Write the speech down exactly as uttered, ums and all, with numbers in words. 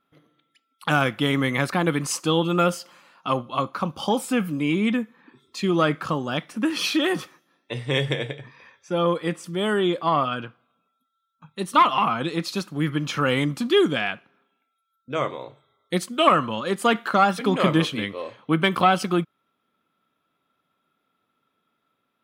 uh, gaming has kind of instilled in us a, a compulsive need to like collect this shit. So it's very odd. It's not odd. It's just we've been trained to do that. Normal. It's normal. It's like classical conditioning. People. We've been classically